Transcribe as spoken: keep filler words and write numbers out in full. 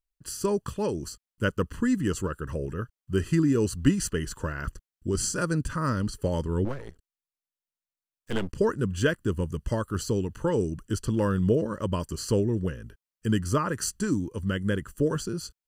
so close that the previous record holder, the Helios B spacecraft, was seven times farther away. An important objective of the Parker Solar Probe is to learn more about the solar wind, an exotic stew of magnetic forces,